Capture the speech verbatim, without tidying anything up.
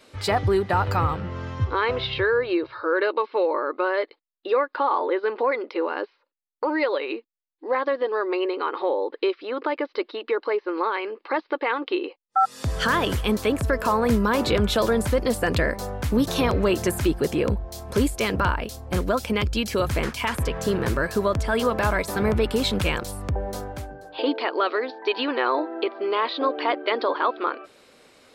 jet blue dot com. I'm sure you've heard it before, but your call is important to us. Really. Rather than remaining on hold, if you'd like us to keep your place in line, press the pound key. Hi, and thanks for calling My Gym Children's Fitness Center. We can't wait to speak with you. Please stand by, and we'll connect you to a fantastic team member who will tell you about our summer vacation camps. Hey, pet lovers, did you know it's National Pet Dental Health Month?